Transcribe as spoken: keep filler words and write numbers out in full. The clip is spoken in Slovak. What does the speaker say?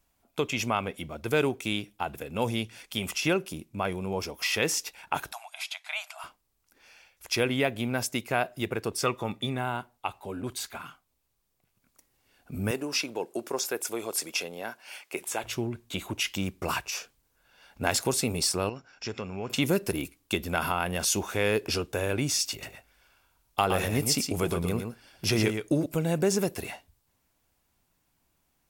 Totiž máme iba dve ruky a dve nohy, kým včielky majú nôžok šesť a k tomu ešte krídla. Včelia gymnastika je preto celkom iná ako ľudská. Medúšik bol uprostred svojho cvičenia, keď začul tichučký plač. Najskôr si myslel, že to nôti vetrík, keď naháňa suché, žlté listie. Ale, Ale hneď si uvedomil, že je úplné bezvetrie.